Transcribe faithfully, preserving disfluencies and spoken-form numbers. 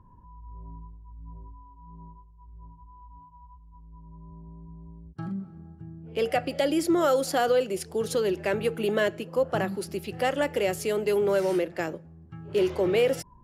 El capitalismo ha usado el discurso del cambio climático para justificar la creación de un nuevo mercado, el comercio.